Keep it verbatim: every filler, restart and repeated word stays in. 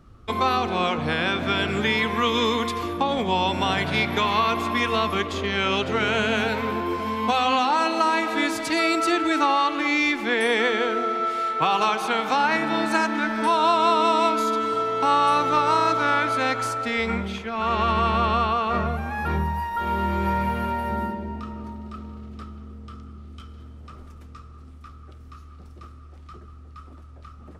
About our heavenly route, O Almighty God's beloved children, while our life is tainted with all evil, while our survival's at the cost of others' extinction.